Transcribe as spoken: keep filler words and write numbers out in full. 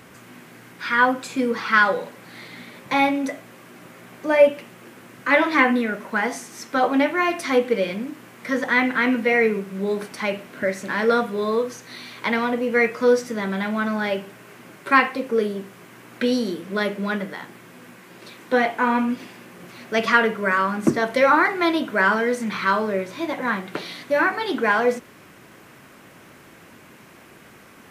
How to Howl. And, like, I don't have any requests, but whenever I type it in, because I'm, I'm a very wolf type person. I love wolves, and I want to be very close to them, and I want to, like, practically be like one of them. But, um, like how to growl and stuff. There aren't many growlers and howlers. Hey, that rhymed. There aren't many growlers